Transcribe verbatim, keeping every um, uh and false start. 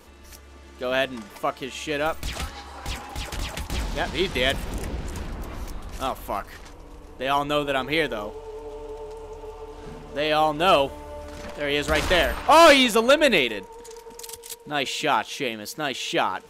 Go ahead and fuck his shit up. Yep, he's dead. Oh, fuck. They all know that I'm here, though. They all know. There he is right there. Oh, he's eliminated. Nice shot, Seamus. Nice shot.